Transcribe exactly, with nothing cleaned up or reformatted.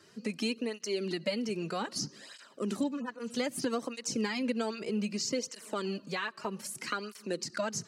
begegnen dem lebendigen Gott. Und Ruben hat uns letzte Woche mit hineingenommen in die Geschichte von Jakobs Kampf mit Gott.